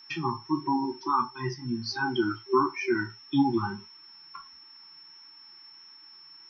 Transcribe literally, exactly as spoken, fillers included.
Professional football club based in Sandhurst, Berkshire, England.